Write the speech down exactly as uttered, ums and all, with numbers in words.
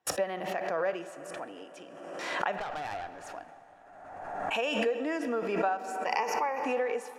It's been in effect already since twenty eighteen. I've got my eye on this one. Hey, good news, movie buffs. The Esquire Theater is